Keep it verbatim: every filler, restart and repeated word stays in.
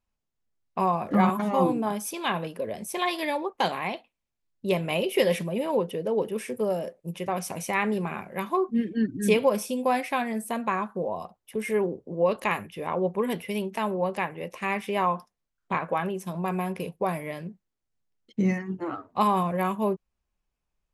哦，然后哦，呢，新来了一个人，新来一个人，我本来也没觉得什么，因为我觉得我就是个你知道小虾米嘛。然后嗯嗯嗯，结果新官上任三把火，就是我感觉啊，我不是很确定，但我感觉他是要把管理层慢慢给换人。天呐，哦，然后